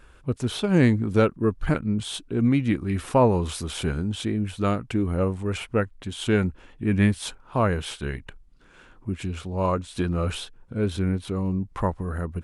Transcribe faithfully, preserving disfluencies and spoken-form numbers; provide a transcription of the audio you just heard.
But the saying that repentance immediately follows the sin seems not to have respect to sin in its highest state, which is lodged in us as in its own proper habitation.